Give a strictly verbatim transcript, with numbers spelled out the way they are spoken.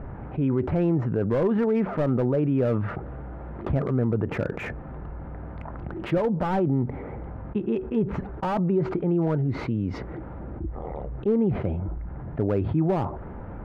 He retains the rosary from the lady of, can't remember the church. Joe Biden, it, it's obvious to anyone who sees anything, the way he walked,